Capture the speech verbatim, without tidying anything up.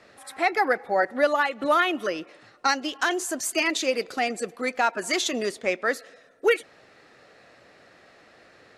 PEGA report relied blindly on the unsubstantiated claims of Greek opposition newspapers, which